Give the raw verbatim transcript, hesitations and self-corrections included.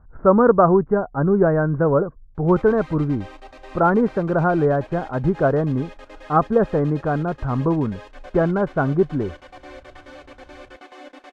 समरबाहूच्या अनुयायांजवळ पोहोचण्यापूर्वी प्राणी संग्रहालयाच्या अधिकाऱ्यांनी आपल्या सैनिकांना थांबवून त्यांना सांगितले,